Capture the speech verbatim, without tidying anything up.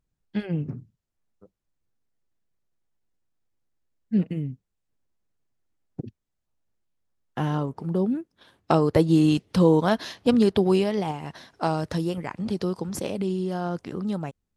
Ừ. Ừ. Ừ. Ờ cũng đúng. Ừ, tại vì thường á, giống như tôi á là ờ, thời gian rảnh thì tôi cũng sẽ đi ờ, kiểu như mà